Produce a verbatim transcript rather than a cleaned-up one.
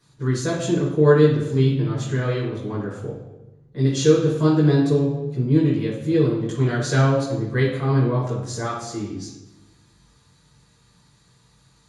The reception accorded the fleet in Australia was wonderful, and it showed the fundamental community of feeling between ourselves and the great Commonwealth of the South Seas.